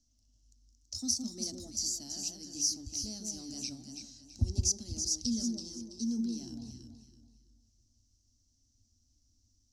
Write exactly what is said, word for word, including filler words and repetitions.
Transformer l'apprentissage avec des sons clairs et engageants pour une expérience e-learning inoubliable.